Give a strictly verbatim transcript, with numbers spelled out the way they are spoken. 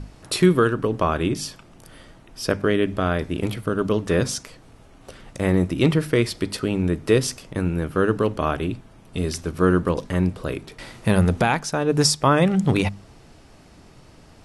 two vertebral bodies separated by the intervertebral disc, and at the interface between the disc and the vertebral body is the vertebral end plate. And on the back side of the spine, we